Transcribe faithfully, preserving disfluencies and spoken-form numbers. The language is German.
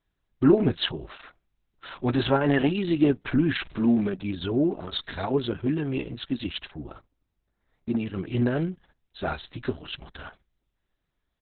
Blumetzhof. Und es war eine riesige Plüschblume, die so aus krauser Hülle mir ins Gesicht fuhr. In ihrem Innern saß die Großmutter.